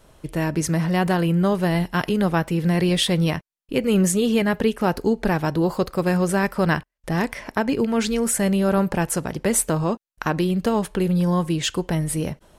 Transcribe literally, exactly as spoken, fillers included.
aby sme hľadali nové a inovatívne riešenia. Jedným z nich je napríklad úprava dôchodkového zákona, tak, aby umožnil seniorom pracovať bez toho, aby im to ovplyvnilo výšku penzie.